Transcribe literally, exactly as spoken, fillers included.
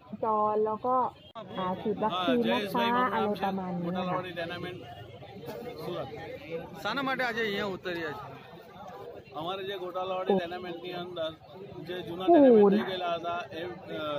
จรแล้วก็ฉีดวัคซีนนะคะอะไรประมาณนี้ค่ะશાના માટે આજે અહીંયા ઉતર્યા છે અમારે જે ગોટાલાવાડી ટેનામેન્ટની અંદર જે જૂના ટેનામેન્ટ થઈ ગયેલા હતા એ